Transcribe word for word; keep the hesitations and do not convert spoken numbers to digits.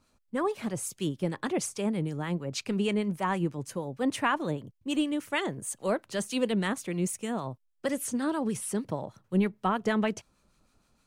Knowing how to speak and understand a new language can be an invaluable tool when traveling, meeting new friends, or just even to master a new skill. But it's not always simple when you're bogged down by t-